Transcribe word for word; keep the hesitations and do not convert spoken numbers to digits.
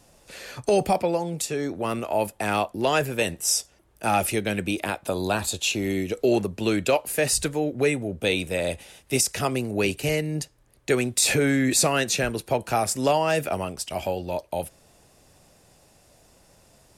Or pop along to one of our live events. Uh, if you're going to be at the Latitude or the Blue Dot Festival, we will be there this coming weekend doing two Science Shambles podcasts live amongst a whole lot of